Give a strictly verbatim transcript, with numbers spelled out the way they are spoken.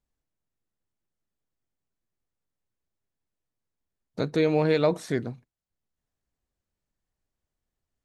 Então tu ia morrer logo cedo.